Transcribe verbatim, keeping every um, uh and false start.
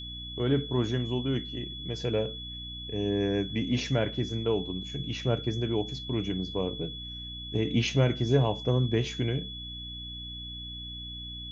Öyle bir projemiz oluyor ki mesela e, bir iş merkezinde olduğunu düşün. İş merkezinde bir ofis projemiz vardı. E, iş merkezi haftanın beş günü